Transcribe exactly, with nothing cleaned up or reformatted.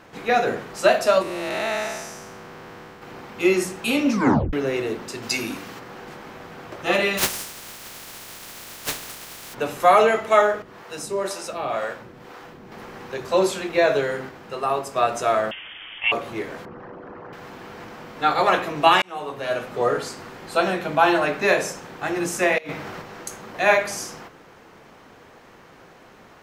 together. So that tells me is injury related to D. That is, the farther apart the sources are, the closer together the loud spots are out here. Now I want to combine all of that, of course. So I'm going to combine it like this. I'm going to say X